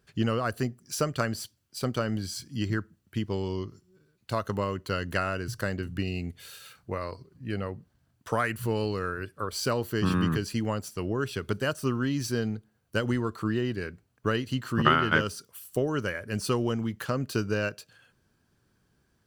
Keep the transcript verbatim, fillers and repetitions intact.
You know, I think sometimes sometimes you hear people talk about uh, God as kind of being, well, you know, prideful or, or selfish mm. because he wants the worship. But that's the reason that we were created, right? He created right. us for that. And so when we come to that